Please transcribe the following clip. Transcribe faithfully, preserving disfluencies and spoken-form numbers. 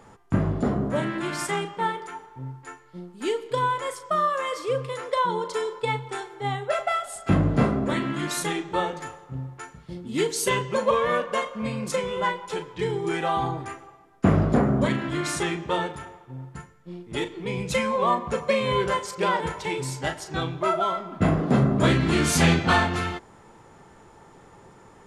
When you say but, you've gone as far as you can go to get the very best. When you say but, you've said the word that means you like to do it all. When you say but, it means you want the beer that's got a taste that's number one. When you say but,